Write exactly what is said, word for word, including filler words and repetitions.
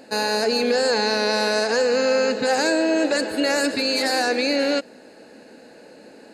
ماء فأنبتنا فيها من